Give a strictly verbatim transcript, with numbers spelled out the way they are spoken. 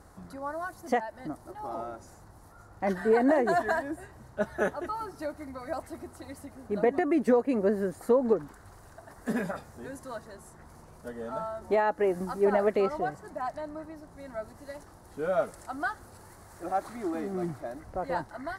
Do you want to watch the Batman? No. no. And the end, I thought I was joking, but we all took it seriously. You better be joking because it's so good. It was delicious. Okay. Um, yeah, praise. You never tasted it. Want to watch the Batman movies with me and Raghu today? Sure. Amma? It'll have to be late, mm. like ten. Yeah, Amma?